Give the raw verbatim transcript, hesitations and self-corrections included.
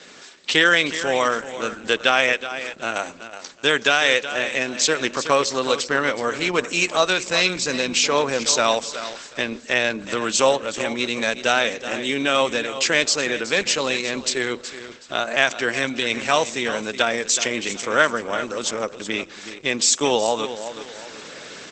caring for the, the diet, uh, their diet, and certainly proposed a little experiment where he would eat other things and then show himself and, and the result of him eating that diet. And you know that it translated eventually into, uh, after him being healthier and the diet's changing for everyone, those who happen to be in school, all the